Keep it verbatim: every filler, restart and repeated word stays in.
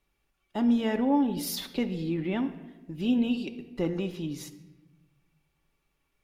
Amyaru yessefk ad yili d inig n tallit-is.